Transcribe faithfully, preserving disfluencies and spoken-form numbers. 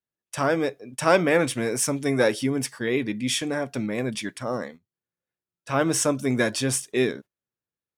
Time time management is something that humans created. You shouldn't have to manage your time. Time is something that just is.